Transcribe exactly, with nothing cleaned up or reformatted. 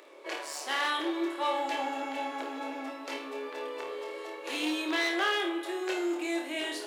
and cold. He may learn to give his